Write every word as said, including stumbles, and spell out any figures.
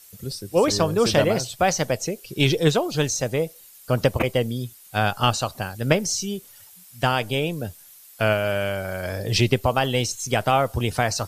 En plus, c'est, oui, oui, ils sont venus au chalet, dommage. Super sympathique. Et eux autres, je le savais qu'on était pour être amis euh, en sortant. Même si, dans le game, euh, j'ai été pas mal l'instigateur pour les faire sortir.